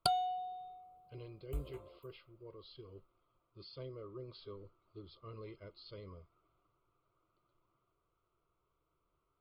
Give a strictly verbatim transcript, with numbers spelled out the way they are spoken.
An endangered freshwater seal, the Saimaa ring seal, lives only at Saimaa.